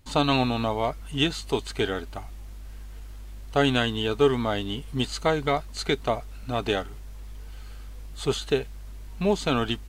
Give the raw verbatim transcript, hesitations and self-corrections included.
その後の名はイエスとつけられた。体内に宿る前に御使いがつけた名である。そしてモーセの律